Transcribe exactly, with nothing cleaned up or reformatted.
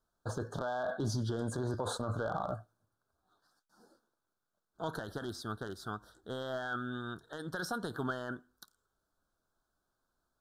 queste tre esigenze che si possono creare. Ok, chiarissimo, chiarissimo. Ehm, è interessante come